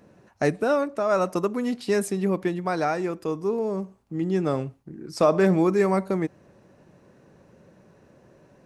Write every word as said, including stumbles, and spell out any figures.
Aí então, tal, ela toda bonitinha assim, de roupinha de malhar, e eu todo meninão. Só a bermuda e uma camisa.